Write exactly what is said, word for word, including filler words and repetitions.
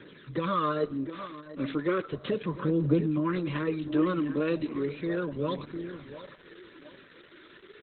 God, I forgot the typical good morning, how you doing? I'm glad that you're here. Welcome.